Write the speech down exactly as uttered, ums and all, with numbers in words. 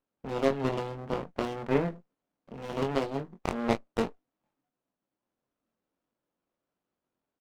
நிலம் விளைந்த பயின்று நிலைமையும் அன்னட்டு.